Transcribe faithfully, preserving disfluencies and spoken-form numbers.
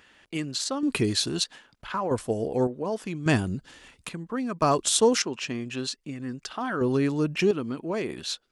In some cases, powerful or wealthy men can bring about social changes in entirely legitimate ways.